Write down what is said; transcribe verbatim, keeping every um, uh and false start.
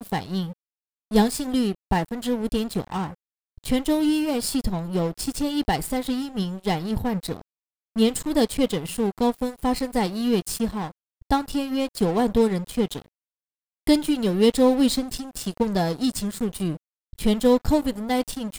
反应，阳性率 百分之五点九二。泉州医院系统有七千一百三十一名染疫患者，年初的确诊数高峰发生在一月七号，当天约九万多人确诊。根据纽约州卫生厅提供的疫情数据，泉州 COVID 十九